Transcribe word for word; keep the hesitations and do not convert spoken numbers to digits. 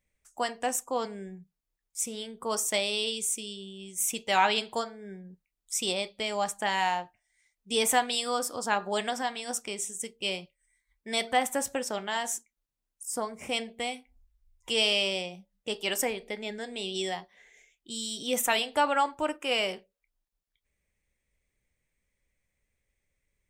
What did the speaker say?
cuentas con cinco, seis y si te va bien con siete o hasta diez amigos, o sea, buenos amigos que dices de que neta estas personas son gente que, que quiero seguir teniendo en mi vida. Y, y está bien cabrón porque